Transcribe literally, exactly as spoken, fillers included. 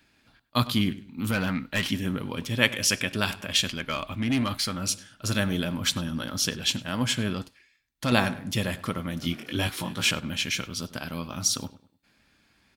Aki velem egy időben volt gyerek, ezeket látta esetleg a, a Minimaxon, az, az remélem most nagyon-nagyon szélesen elmosolyodott. Talán gyerekkorom egyik legfontosabb mesesorozatáról van szó.